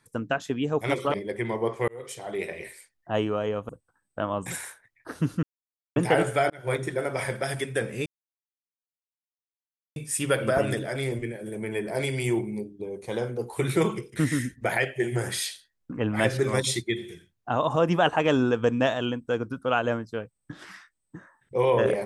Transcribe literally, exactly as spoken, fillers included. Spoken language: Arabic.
بستمتعش بيها وفي انا نفس الوقت. فاهم لكن ما بتفرجش عليها يعني. ايوه ايوه فاهم فاهم قصدي. انت انت عارف بقى انا هوايتي اللي انا بحبها جدا ايه؟ سيبك ايه بقى من هي؟ الانمي، من من الانمي ومن الكلام ده كله. بحب المشي. بحب المشي برضه. المشي جدا. اهو هو دي بقى الحاجه البناءه اللي انت كنت بتقول عليها من شويه. اه آه، يعني